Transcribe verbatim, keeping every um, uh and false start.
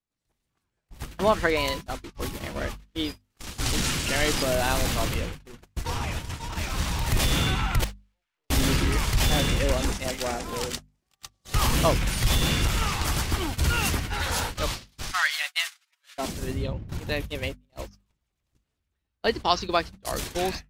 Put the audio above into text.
I want Prey and up before you can work. He's scary, but I don't know the other two. It'll understand why I really. Oh. Nope. Alright, yeah, I can't stop the video. I can't give anything else. I'd like to possibly go back to Dark Souls.